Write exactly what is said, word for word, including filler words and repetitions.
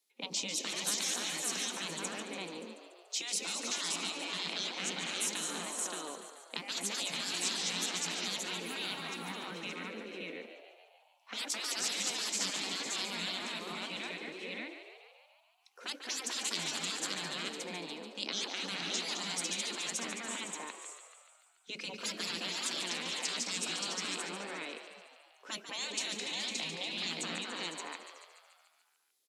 and choose menu. Choose install and computer. Click menu. The you can click on it on the right. Click menu and new contact.